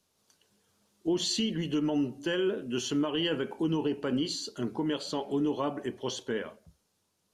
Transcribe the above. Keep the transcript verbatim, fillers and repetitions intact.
Aussi lui demande-t-elle de se marier avec Honoré Panisse, un commerçant honorable et prospère.